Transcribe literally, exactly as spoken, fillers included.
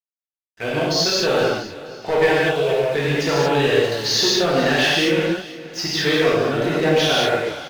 Le nom Sutton provient de la péninsule anglaise de Sutton-in-Ashfield, située dans le nottinghamshire.